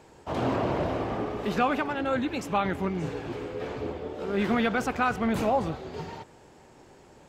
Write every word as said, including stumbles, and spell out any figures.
Ich glaube, ich habe meine neue Lieblingsbahn gefunden. Hier komme ich ja besser klar als bei mir zu Hause.